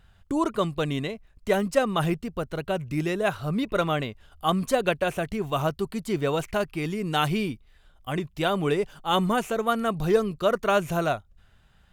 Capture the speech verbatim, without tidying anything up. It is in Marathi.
टूर कंपनीने त्यांच्या माहितीपत्रकात दिलेल्या हमीप्रमाणे आमच्या गटासाठी वाहतुकीची व्यवस्था केली नाही आणि त्यामुळे आम्हां सर्वांना भयंकर त्रास झाला.